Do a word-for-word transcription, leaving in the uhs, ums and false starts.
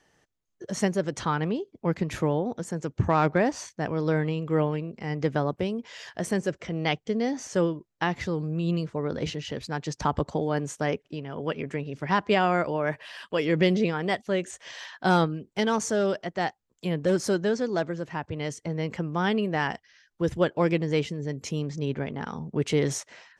a sense of autonomy or control, a sense of progress that we're learning, growing, and developing, a sense of connectedness. So actual meaningful relationships, not just topical ones like, you know, what you're drinking for happy hour or what you're binging on Netflix. Um, and also at that, you know, those, so those are levers of happiness. And then combining that with what organizations and teams need right now, which is